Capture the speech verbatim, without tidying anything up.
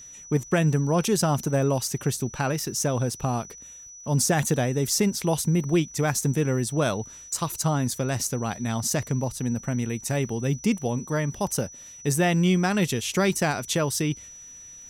with Brendan Rodgers after their loss to Crystal Palace at Selhurst Park on Saturday. They've since lost midweek to Aston Villa as well. Tough times for Leicester right now, second bottom in the Premier League table. They did want Graham Potter as their new manager, straight out of Chelsea.